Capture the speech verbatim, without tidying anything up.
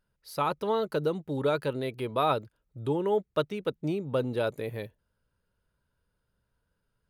सातवां कदम पूरा करने के बाद दोनों पति पत्नी बन जाते हैं।